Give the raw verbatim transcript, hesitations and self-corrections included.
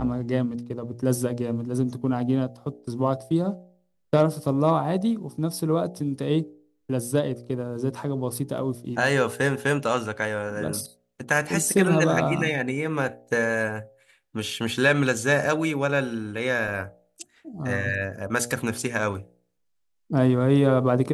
جامد كده، بتلزق جامد، لازم تكون عجينة تحط صباعك فيها تعرف تطلعه عادي، وفي نفس الوقت انت ايه، لزقت كده، زيت حاجة بسيطة قوي في ايدك. ايوه فهم فهمت قصدك، ايوه. بس انت هتحس كده وتسيبها ان العجينه بقى. يعني ايه ما ت... مش مش لا ملزقه قوي ولا اللي هي آه. آه، ماسكه في نفسها قوي. ايوه، هي بعد كده